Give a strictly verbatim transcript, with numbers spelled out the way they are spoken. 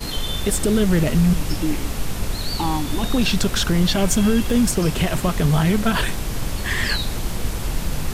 It's delivered at noon today. Um, luckily she took screenshots of everything so they can't fucking lie about it.